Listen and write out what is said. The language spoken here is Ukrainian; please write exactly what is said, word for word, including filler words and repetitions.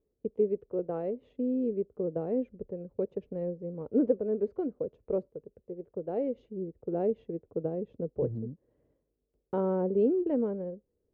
І ти відкладаєш її, відкладаєш, бо ти не хочеш нею займатися. Ну, типу, не обов'язково не хочеш, просто типу, ти відкладаєш її, відкладаєш і відкладаєш на потім. Mm-hmm. А лінь для мене